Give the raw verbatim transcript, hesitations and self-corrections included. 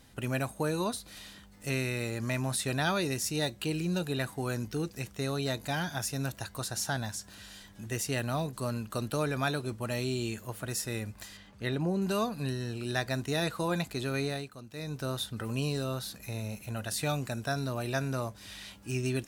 primeros juegos, eh, me emocionaba y decía, qué lindo que la juventud esté hoy acá haciendo estas cosas sanas. Decía, ¿no? Con, con todo lo malo que por ahí ofrece el mundo, la cantidad de jóvenes que yo veía ahí contentos, reunidos, eh, en oración, cantando, bailando y divirtiendo.